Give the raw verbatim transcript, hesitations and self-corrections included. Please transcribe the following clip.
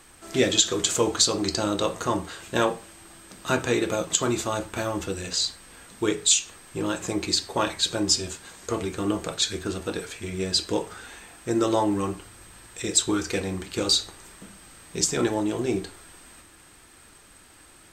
yeah, just go to focus on guitar dot com. Now, I paid about twenty-five pounds for this, which you might think is quite expensive. Probably gone up actually because I've had it a few years, but in the long run it's worth getting because it's the only one you'll need.